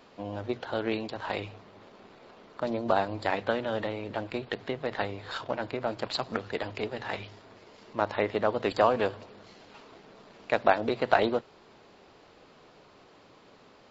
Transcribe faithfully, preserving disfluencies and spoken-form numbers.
viết thơ riêng cho thầy. Có những bạn chạy tới nơi đây đăng ký trực tiếp với thầy, không có đăng ký ban chăm sóc được thì đăng ký với thầy. Mà thầy thì đâu có từ chối được. Các bạn biết cái tẩy của